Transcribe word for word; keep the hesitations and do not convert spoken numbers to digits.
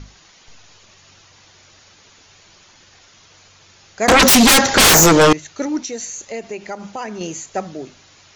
Короче, я отказываюсь. Круче с этой компанией, с тобой.